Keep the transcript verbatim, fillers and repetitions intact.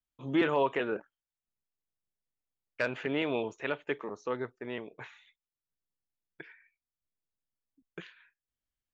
كبير هو كده. كان في نيمو، مستحيل افتكره، بس هو كان في نيمو.